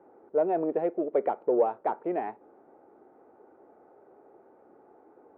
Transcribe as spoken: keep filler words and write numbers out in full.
แล้วไงมึงจะให้กูไปกักตัวกักที่ไหน